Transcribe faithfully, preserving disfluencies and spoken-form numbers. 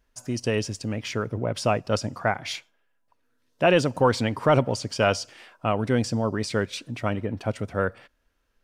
these days is to make sure the website doesn't crash. That is, of course, an incredible success. Uh, we're doing some more research and trying to get in touch with her.